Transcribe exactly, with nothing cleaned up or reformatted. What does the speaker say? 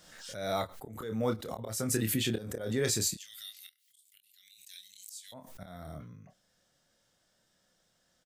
eh, comunque molto abbastanza difficile da interagire se si gioca praticamente all'inizio. Um,